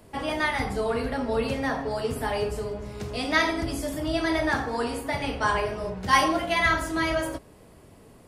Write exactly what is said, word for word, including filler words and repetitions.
എന്നാണ് ജോളിയുടെ മൊഴിയെന്ന് പോലീസ് അറിയിച്ചു. എന്നാൽ ഇത് വിശ്വസനീയമല്ലെന്ന് പോലീസ് തന്നെ പറയുന്നു. കൈമുറിക്കാൻ ആവശ്യമായ വസ്തു